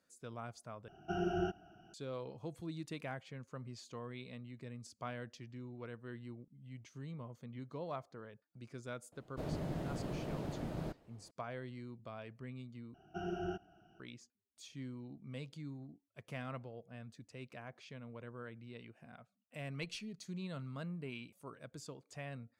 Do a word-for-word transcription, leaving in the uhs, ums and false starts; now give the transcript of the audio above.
It's the lifestyle that. So hopefully you take action from his story and you get inspired to do whatever you you dream of and you go after it, because that's the purpose of the Master Show, to inspire you by bringing you to make you accountable and to take action on whatever idea you have. And make sure you tune in on Monday for episode ten,